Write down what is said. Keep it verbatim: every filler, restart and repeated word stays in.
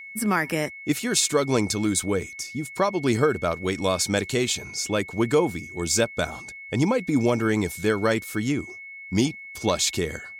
Market. If you're struggling to lose weight, you've probably heard about weight loss medications like Wegovy or Zepbound, and you might be wondering if they're right for you. Meet PlushCare,